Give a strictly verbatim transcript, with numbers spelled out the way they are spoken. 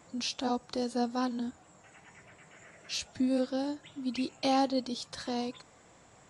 und Staub der Savanne. Spüre, wie die Erde dich trägt